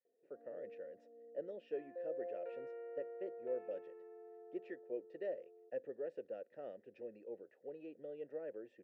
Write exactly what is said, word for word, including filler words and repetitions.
for car insurance, and they'll show you coverage options that fit your budget. Get your quote today at Progressive dot com to join the over twenty-eight million drivers who